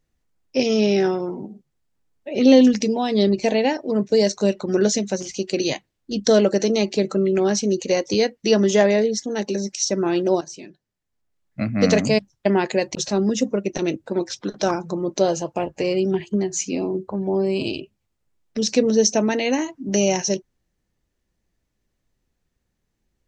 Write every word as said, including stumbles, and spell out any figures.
Eh, en el último año de mi carrera, uno podía escoger como los énfasis que quería y todo lo que tenía que ver con innovación y creatividad. Digamos, yo había visto una clase que se llamaba innovación y otra Ujú. que se llamaba creatividad. Me gustaba mucho porque también como que explotaba como toda esa parte de imaginación, como de busquemos esta manera de hacer